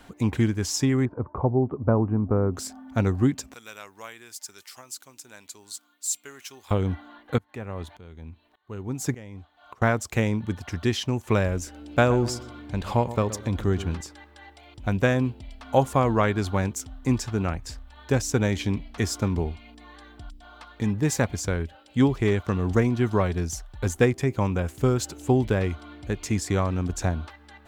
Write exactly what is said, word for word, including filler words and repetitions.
included a series of cobbled Belgian bergs and a route that led our riders to the Transcontinental's spiritual home of Geraardsbergen, where once again crowds came with the traditional flares, bells and heartfelt encouragement. And then off our riders went into the night, destination Istanbul. In this episode, you'll hear from a range of riders as they take on their first full day at T C R number ten.